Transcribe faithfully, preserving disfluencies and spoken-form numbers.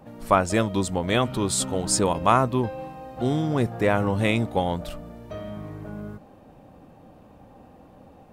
fazendo dos momentos com o seu amado um eterno reencontro.